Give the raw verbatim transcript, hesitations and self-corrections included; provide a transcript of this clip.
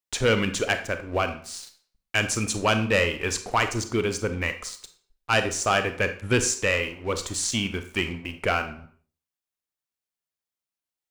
determined to act at once. And since one day is quite as good as the next, I decided that this day was to see the thing begun.